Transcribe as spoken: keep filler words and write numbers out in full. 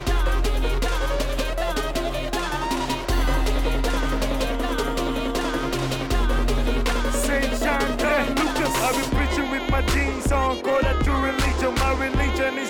Saint John, Lucas. I've been preaching with my jeans on, call that true religion. My religion is